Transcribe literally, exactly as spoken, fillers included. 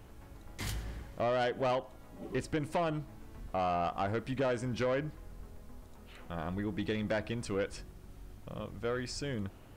Alright, well, it's been fun. Uh, I hope you guys enjoyed. Uh, and we will be getting back into it uh, very soon.